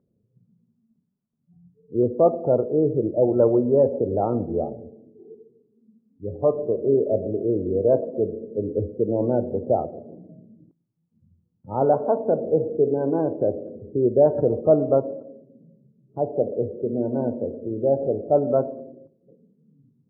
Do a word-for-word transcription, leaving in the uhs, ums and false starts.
يفكر ايه الاولويات اللي عنده، يعني يحط ايه قبل ايه، يرتب الاهتمامات بتاعته على حسب اهتماماتك في داخل قلبك. حسب اهتماماتك في داخل قلبك